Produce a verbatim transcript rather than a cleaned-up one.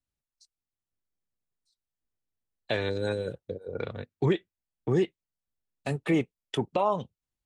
เออเอออุ้ยอุ้ยอังกฤษถูกต้อง